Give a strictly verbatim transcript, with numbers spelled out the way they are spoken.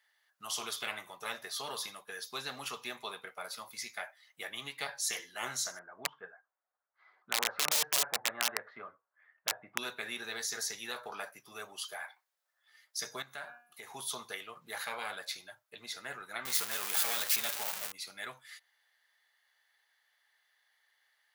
no solo esperan encontrar el tesoro, sino que después de mucho tiempo de preparación física y anímica, se lanzan en la búsqueda. La oración debe estar acompañada de acción. La actitud de pedir debe ser seguida por la actitud de buscar. Se cuenta que Hudson Taylor viajaba a la China, el misionero, el gran misionero, viajaba a la China como misionero.